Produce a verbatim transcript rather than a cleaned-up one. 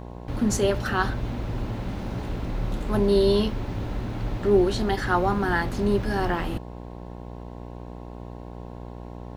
คุณเซฟคะวันนี้รู้ใช่ไหมคะว่ามาที่นี่เพื่ออะไร